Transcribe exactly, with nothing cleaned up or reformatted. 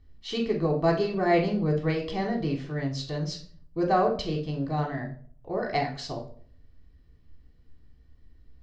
She could go buggy riding with Ray Kennedy, for instance, without taking Gunner or Axel.